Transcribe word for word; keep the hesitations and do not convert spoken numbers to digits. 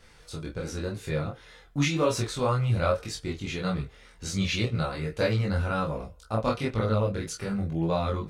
coby prezident Fiala, užíval sexuální hrátky s pěti ženami, z níž jedna je tajně nahrávala a pak je prodala britskému bulváru